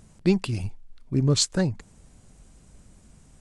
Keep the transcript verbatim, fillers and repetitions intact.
Think ye, we must think.